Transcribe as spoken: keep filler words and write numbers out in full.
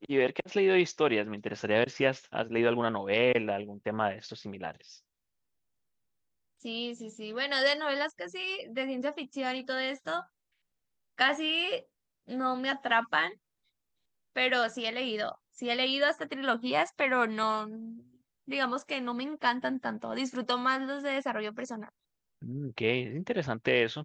y ver que has leído historias. Me interesaría ver si has, has leído alguna novela, algún tema de estos similares. Sí, sí, sí. Bueno, de novelas casi de ciencia ficción y todo esto, casi no me atrapan, pero sí he leído. Sí he leído hasta trilogías, pero no, digamos que no me encantan tanto. Disfruto más los de desarrollo personal. Mm, Ok, es interesante eso.